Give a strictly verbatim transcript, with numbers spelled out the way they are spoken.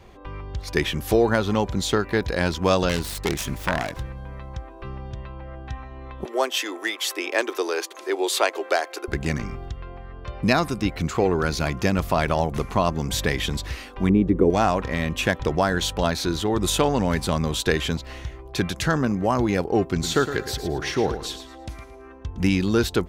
Station four has an open circuit, as well as Station five. Once you reach the end of the list, it will cycle back to the beginning. Now that the controller has identified all of the problem stations, we need to go out and check the wire splices or the solenoids on those stations to determine why we have open circuits or shorts. The list of